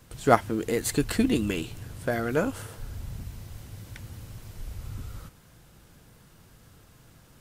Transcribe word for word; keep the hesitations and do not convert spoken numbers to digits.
It's wrapping. It's cocooning me. Fair enough.